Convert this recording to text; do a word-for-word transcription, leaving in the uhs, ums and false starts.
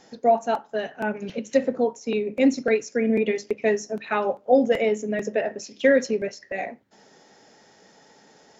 brought up that um, it's difficult to integrate screen readers because of how old it is, and there's a bit of a security risk there.